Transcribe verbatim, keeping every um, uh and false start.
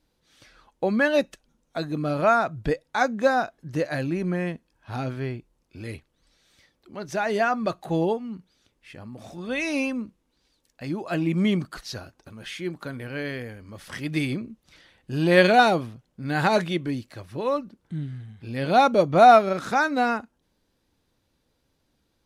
אומרת הגמרא באגה דאלימה הווה לה. זאת אומרת, זה היה מקום שהמוכרים היו אלימים קצת, אנשים כנראה מפחידים, לרב נהגי בי כבוד, mm. לרב בר חנה